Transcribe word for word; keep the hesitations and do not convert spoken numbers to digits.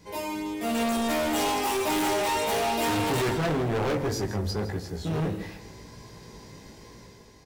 Vous ne pouvez pas ignorer que c'est comme ça que c'est souris. Mmh.